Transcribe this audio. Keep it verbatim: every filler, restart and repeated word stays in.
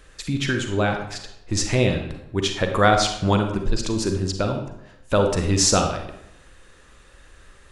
His features relaxed. His hand, which had grasped one of the pistols in his belt, fell to his side.